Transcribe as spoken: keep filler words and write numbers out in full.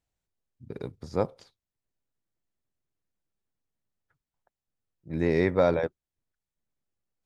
ب- بالظبط. ليه؟ ايه بقى العيب؟